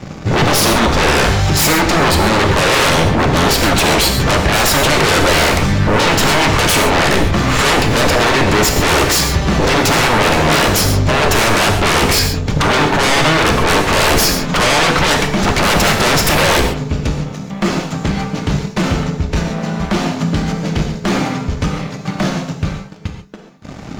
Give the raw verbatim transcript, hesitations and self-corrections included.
The Santa was one of the with those features, a passenger airbag, real-time pressure warning, front ventilated disc brakes, real-time running lights, all-time left brakes, great quality at a great price. Call or click to contact us today.